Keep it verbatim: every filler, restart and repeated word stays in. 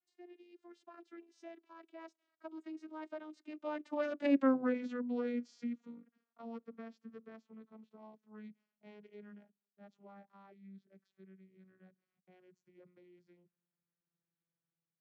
City for sponsoring said podcast. Couple of things in life I don't skip on: toilet paper, razor blades, seafood. I want the best of the best when it comes to all three, and internet. That's why I use Xfinity Internet, and it's the amazing